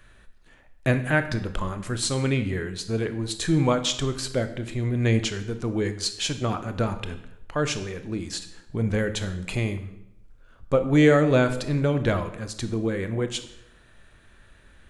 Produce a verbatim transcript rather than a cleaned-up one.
and acted upon for so many years that it was too much to expect of human nature that the Whigs should not adopt it, partially at least, when their turn came. But we are left in no doubt as to the way in which